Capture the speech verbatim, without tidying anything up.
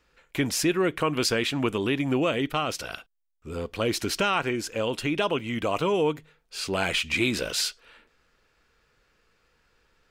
Consider a conversation with a Leading the Way pastor. The place to start is ltw.org slash Jesus.